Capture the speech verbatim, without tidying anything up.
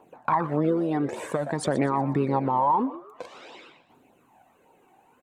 I really am focused right now on being a mom.